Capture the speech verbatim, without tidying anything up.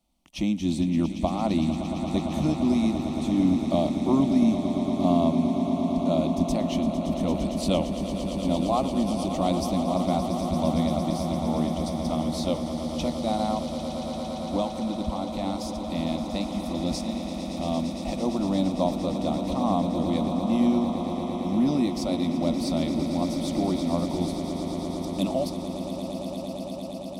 changes in your body that could lead to uh, early um, uh, detection of COVID. So, you know, a lot of reasons to try this thing. A lot of athletes have been loving it, obviously, Rory and Justin Thomas. So check that out. Welcome to the podcast, and thank you for listening. Um, head over to random golf club dot com, where we have a new, really exciting website with lots of stories and articles, and also